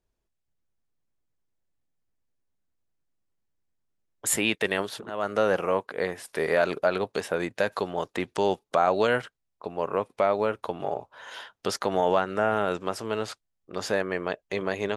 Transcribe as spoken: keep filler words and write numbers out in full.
Sí, teníamos una banda de rock, este, al- algo pesadita, como tipo power, como rock power, como, pues como banda, más o menos, no sé, me ima- imagino